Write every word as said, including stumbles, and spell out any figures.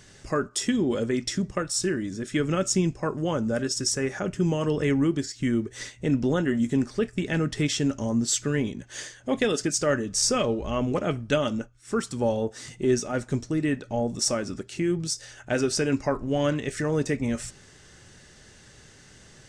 part two of a two-part series. If you have not seen part one, that is to say how to model a Rubik's Cube in Blender, you can click the annotation on the screen. Okay, let's get started. So, um, what I've done, first of all, is I've completed all the sides of the cubes. As I've said in part one, if you're only taking a